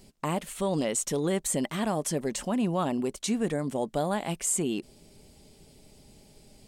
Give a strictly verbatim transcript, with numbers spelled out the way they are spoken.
Add fullness to lips in adults over twenty-one with Juvederm Volbella X C.